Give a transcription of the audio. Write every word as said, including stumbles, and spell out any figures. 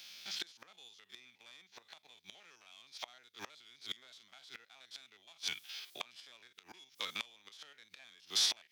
Leftist rebels are being blamed for a couple of mortar rounds fired at the residence of U S Ambassador Alexander Watson. One shell hit the roof, but no one was hurt and damage was slight.